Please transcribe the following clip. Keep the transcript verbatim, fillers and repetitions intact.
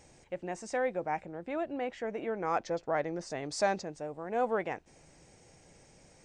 If necessary, go back and review it and make sure that you're not just writing the same sentence over and over again.